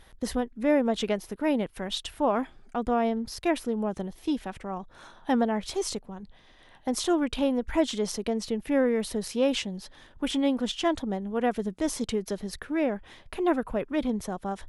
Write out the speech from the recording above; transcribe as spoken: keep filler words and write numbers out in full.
This went very much against the grain at first, for, although I am scarcely more than a thief after all, I am an artistic one, and still retain the prejudice against inferior associations, which an English gentleman, whatever the vicissitudes of his career, can never quite rid himself of.